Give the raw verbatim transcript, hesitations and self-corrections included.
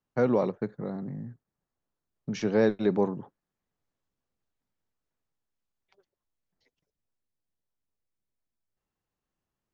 حلو على فكرة يعني، مش غالي برضه.